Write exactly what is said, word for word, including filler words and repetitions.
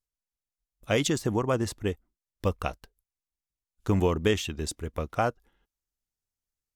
Aici este vorba despre păcat. Când vorbește despre păcat,